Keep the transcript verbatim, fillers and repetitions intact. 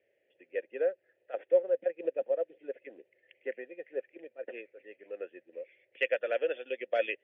στην Κέρκυρα, ταυτόχρονα υπάρχει μεταφορά του στη Λευκήμη. Και επειδή και στη Λευκήμη υπάρχει το συγκεκριμένο ζήτημα, και καταλαβαίνω, σας λέω και πάλι,